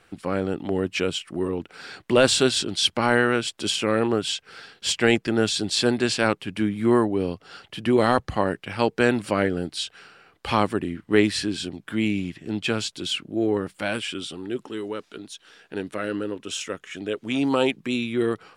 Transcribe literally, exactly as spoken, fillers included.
violent, more just world. Bless us, inspire us, disarm us, strengthen us, and send us out to do your will, to do our part, to help end violence, poverty, racism, greed, injustice, war, fascism, nuclear weapons, and environmental destruction, that we might be your